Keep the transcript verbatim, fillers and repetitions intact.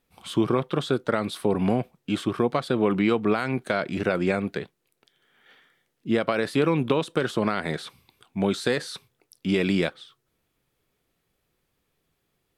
Su rostro se transformó y su ropa se volvió blanca y radiante. Y aparecieron dos personajes, Moisés y Elías.